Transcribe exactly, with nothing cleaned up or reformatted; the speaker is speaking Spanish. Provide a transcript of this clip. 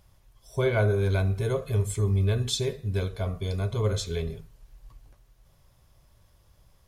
Juega de delantero en Fluminense del Campeonato Brasileño.